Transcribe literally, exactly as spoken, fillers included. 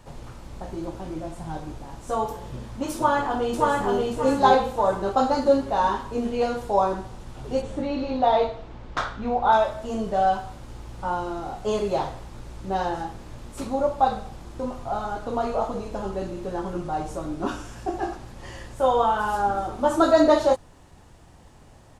pati yung kanilang sa habitat. So, this one amazes one, me in live form. No? Pag nandun ka, in real form, it's really like you are in the uh, area na siguro pag tum uh, tumayo ako dito hanggang dito lang ako ng bison. No? So, uh, mas maganda siya.